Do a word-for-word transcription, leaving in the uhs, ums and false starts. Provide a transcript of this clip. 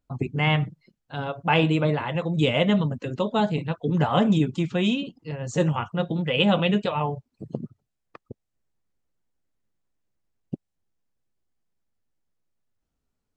Còn Việt Nam ờ, bay đi bay lại nó cũng dễ, nếu mà mình tự túc á, thì nó cũng đỡ nhiều chi phí, ờ, sinh hoạt nó cũng rẻ hơn mấy nước châu Âu.